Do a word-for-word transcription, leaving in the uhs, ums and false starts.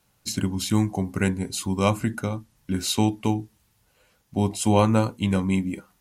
Su distribución comprende Sudáfrica, Lesoto, Botsuana y Namibia.